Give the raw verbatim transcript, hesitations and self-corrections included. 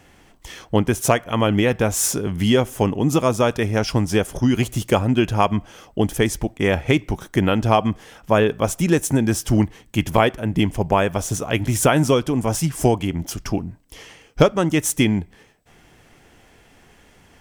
Und es zeigt einmal mehr, dass wir von unserer Seite her schon sehr früh richtig gehandelt haben und Facebook eher Hatebook genannt haben, weil was die letzten Endes tun, geht weit an dem vorbei, was es eigentlich sein sollte und was sie vorgeben zu tun. Hört man jetzt den